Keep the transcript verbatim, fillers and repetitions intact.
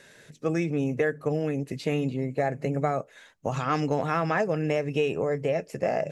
Believe me, they're going to change you. You got to think about, well, how I'm going, how am I going to navigate or adapt to that?